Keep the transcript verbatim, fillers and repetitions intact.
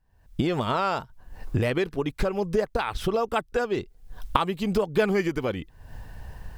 এ মা, ল্যাবের পরীক্ষার মধ্যে একটা আরশোলাও কাটতে হবে। আমি কিন্তু অজ্ঞান হয়ে যেতে পারি।